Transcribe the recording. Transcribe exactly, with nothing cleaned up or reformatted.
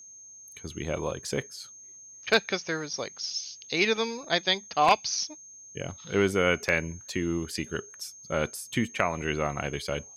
Because we had like six. Because there was like eight of them, I think, tops. Yeah, it was a uh, ten, two secrets. Uh, it's two challengers on either side.